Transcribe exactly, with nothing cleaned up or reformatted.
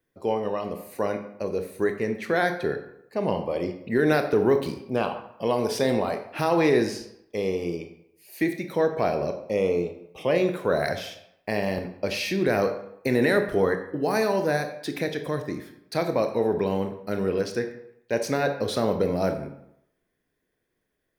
going around the front of the frickin' tractor. Come on, buddy. You're not the rookie. Now, along the same line, how is a fifty car pileup, a plane crash, and a shootout in an airport, why all that to catch a car thief? Talk about overblown, unrealistic. That's not Osama bin Laden.